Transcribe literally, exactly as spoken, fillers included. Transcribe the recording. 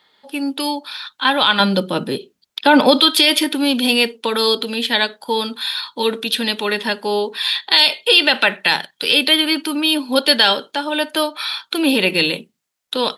কিন্তু আরো আনন্দ পাবে। কারণ ও তো চেয়েছে তুমি ভেঙে পড়ো, তুমি সারাক্ষণ ওর পিছনে পড়ে থাকো। আহ, এই ব্যাপারটা তো, এইটা যদি তুমি হতে দাও তাহলে তো তুমি হেরে গেলে। তো